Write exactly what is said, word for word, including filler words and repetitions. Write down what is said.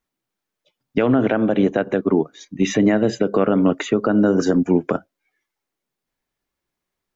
Hi ha una gran varietat de grues, dissenyades d'acord amb l'acció que han de desenvolupar.